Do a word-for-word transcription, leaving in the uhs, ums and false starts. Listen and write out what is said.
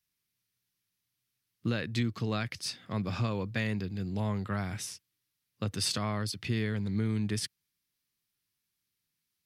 Let dew collect on the hoe abandoned in long grass. Let the stars appear and the moon disc.